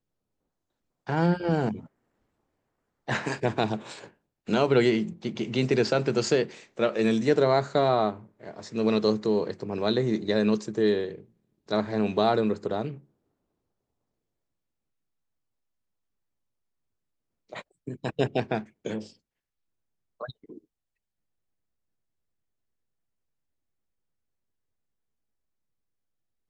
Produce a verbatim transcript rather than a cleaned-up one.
Ah, no, pero qué, qué- qué- qué interesante. Entonces, tra- en el día trabaja eh, haciendo, bueno, todos esto- estos manuales y ya de noche te trabajas en un bar, en un restaurante.